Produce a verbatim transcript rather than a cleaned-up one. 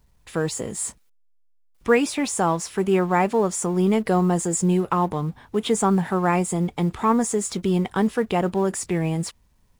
Verses. Brace yourselves for the arrival of Selena Gomez's new album, which is on the horizon and promises to be an unforgettable experience.